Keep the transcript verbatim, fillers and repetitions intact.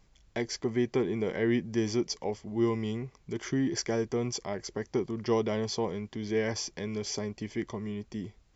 excavated in the arid deserts of Wyoming the tree skeletons are expected to draw dinosaur enthusiasts and the scientific community